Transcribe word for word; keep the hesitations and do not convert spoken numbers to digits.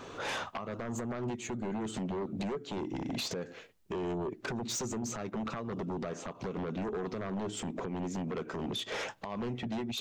Aradan zaman geçiyor, görüyorsun diyor, diyor ki işte e, kılıçsızım, saygım kalmadı buğday saplarıma diyor. Oradan anlıyorsun komünizm bırakılmış. Amentü diye bir